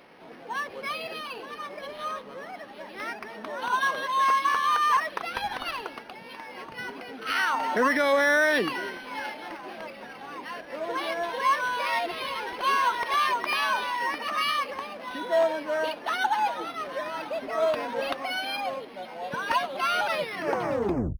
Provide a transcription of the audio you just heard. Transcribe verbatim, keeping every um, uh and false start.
Here we go, Aaron. Keep going, girl. Keep going. Keep going. Keep going. Keep going.